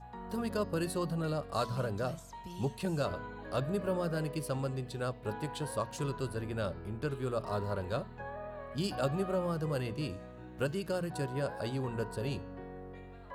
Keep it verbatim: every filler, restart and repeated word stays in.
ప్రాథమిక పరిశోధనల ఆధారంగా, ముఖ్యంగా అగ్ని ప్రమాదానికి సంబంధించిన ప్రత్యక్ష సాక్షులతో జరిగిన ఇంటర్వ్యూల ఆధారంగా, ఈ అగ్ని ప్రమాదం అనేది ప్రతీకార చర్య అయి ఉండొచ్చని